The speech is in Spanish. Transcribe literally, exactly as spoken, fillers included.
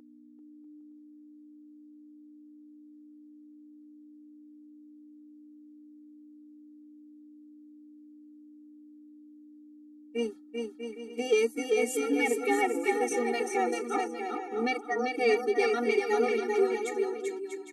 Sí, sí, sí, sí, sí, sí, es un mercado, es un mercado, un mercado que se llama mercado de